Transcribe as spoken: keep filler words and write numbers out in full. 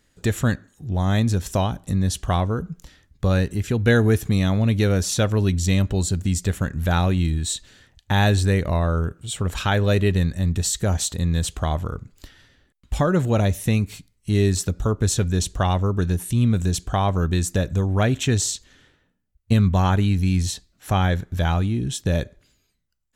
different lines of thought in this proverb, but if you'll bear with me, I want to give us several examples of these different values as they are sort of highlighted and, and discussed in this proverb. Part of what I think is the purpose of this proverb, or the theme of this proverb, is that the righteous embody these five values, that